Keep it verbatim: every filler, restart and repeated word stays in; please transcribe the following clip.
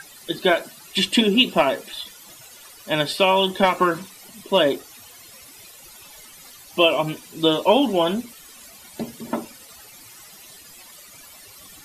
it's got just two heat pipes and a solid copper plate. But on the old one,